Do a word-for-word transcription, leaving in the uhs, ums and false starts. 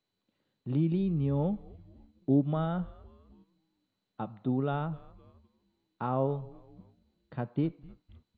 Lily Neo, Umar Abdullah Al Khatib